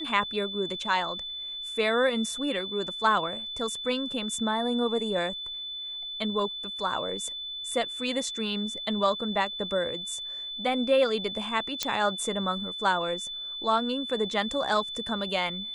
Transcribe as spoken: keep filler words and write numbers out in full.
happier grew the child, fairer and sweeter grew the flower, till spring came smiling over the earth, and woke the flowers, set free the streams, and welcomed back the birds. Then daily did the happy child sit among her flowers, longing for the gentle elf to come again,